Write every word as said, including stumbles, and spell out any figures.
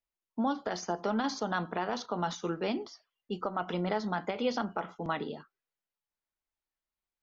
Moltes cetones són emprades com a solvents i com a primeres matèries en perfumeria.